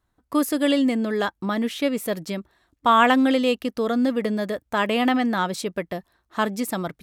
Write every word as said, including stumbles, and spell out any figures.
കക്കൂസുകളിൽ നിന്നുള്ള മനുഷ്യ വിസർജ്യം പാളങ്ങളിലേക്കു തുറന്നു വിടുന്നത് തടയണമെന്നാവശ്യപ്പെട്ട് ഹർജി സമർപ്പിച്ചു